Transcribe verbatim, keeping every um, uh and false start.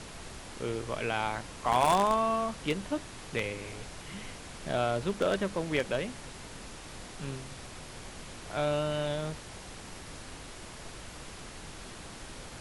ừ, gọi là có kiến thức để uh, giúp đỡ cho công việc đấy. ừ. uh,